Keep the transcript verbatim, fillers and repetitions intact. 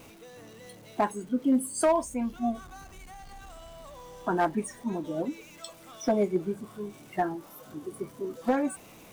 that is looking so simple on our beautiful model. This one is a beautiful dress, beautiful, very